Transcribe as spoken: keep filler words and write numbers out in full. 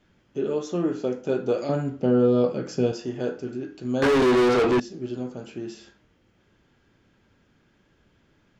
IT also reflected the unparalleled access he had to the to many leaders of these regional countries